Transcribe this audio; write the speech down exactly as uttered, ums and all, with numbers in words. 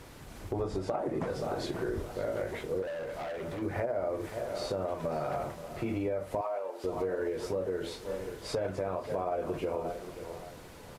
Well, the society does not disagree with that, actually. I, I do have some uh, P D F files of various letters sent out by the Jehovah